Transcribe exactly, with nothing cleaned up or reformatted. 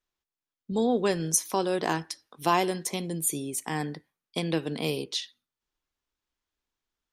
More wins followed at "Violent Tendencies" and "End of an Age".